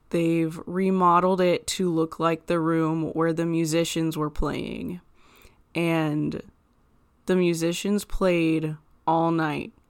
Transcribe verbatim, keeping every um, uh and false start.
They've remodeled it to look like the room where the musicians were playing. And the musicians played all night